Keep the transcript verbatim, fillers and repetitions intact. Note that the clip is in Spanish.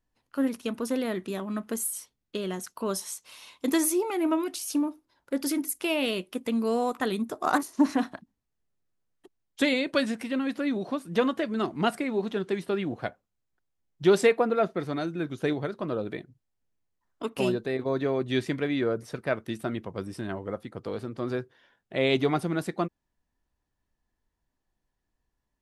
Con el tiempo se le olvida a uno pues eh, las cosas. Entonces sí, me anima muchísimo. Pero tú sientes que, que tengo talento. Sí, pues es que yo no he visto dibujos. Yo no te, no, más que dibujos, yo no te he visto dibujar. Yo sé cuando a las personas les gusta dibujar es cuando las ven. Ok, Como yo te digo, yo, yo siempre he vivido cerca de artistas, mi papá es diseñador gráfico, todo eso. Entonces, eh, yo más o menos sé cuándo